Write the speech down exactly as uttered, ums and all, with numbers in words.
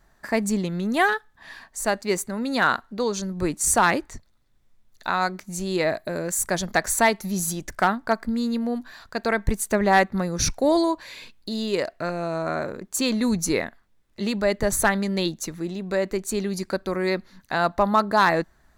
ходили меня, соответственно, у меня должен быть сайт, где, скажем так, сайт-визитка, как минимум, которая представляет мою школу, и э, те люди, либо это сами нейтивы, либо это те люди, которые э, помогают